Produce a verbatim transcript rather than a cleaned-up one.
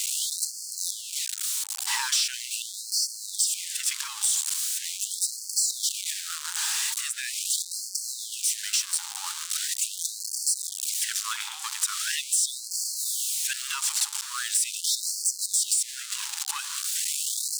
Passion. If it goes, is that mission's important. Every bucket times. Enough of temporary. What?